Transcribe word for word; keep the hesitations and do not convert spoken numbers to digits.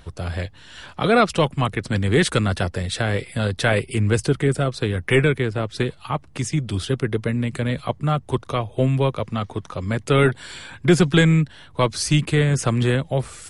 होता है। अगर आप स्टॉक मार्केट्स में निवेश करना चाहते हैं, चाहे चाहे इन्वेस्टर के हिसाब से या ट्रेडर के हिसाब से, आप किसी दूसरे पे डिपेंड नहीं करें। अपना खुद का होमवर्क, अपना खुद का मेथड, डिसिप्लिन को आप सीखें, समझें और